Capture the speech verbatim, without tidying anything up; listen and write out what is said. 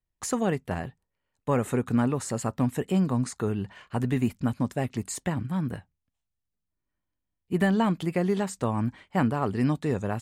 också varit där, bara för att kunna låtsas att de för en gångs skull hade bevittnat något verkligt spännande. I den lantliga lilla stan hände aldrig något överraskande.